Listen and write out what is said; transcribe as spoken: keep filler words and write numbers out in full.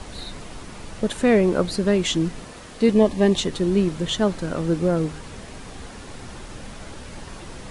but fearing observation, did not venture to leave the shelter of the grove.